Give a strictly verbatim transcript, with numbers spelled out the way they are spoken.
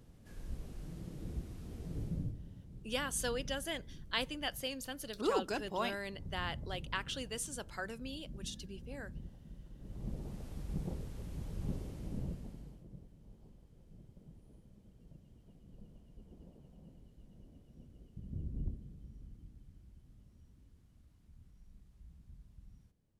Yeah, so it doesn't, I think that same sensitive Ooh, child could point. learn that, like, actually this is a part of me, which, to be fair,